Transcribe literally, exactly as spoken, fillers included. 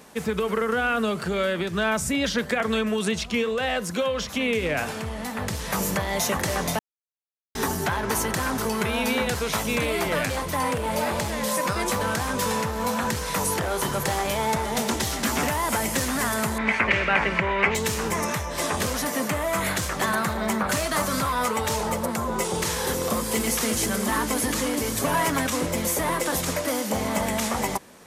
Добрий ранок від нас і шикарної музички Let's Go шки! Привітушки! Треба йти нам, стрибати вгору, дружити де там, кидай ту нору. Оптимістично на позитиві, твоє майбутнє все в перспективі.